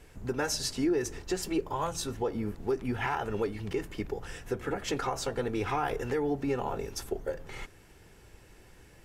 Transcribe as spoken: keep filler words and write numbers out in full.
The message to you is just to be honest with what you what you have and what you can give people. The production costs aren't going to be high, and there will be an audience for it.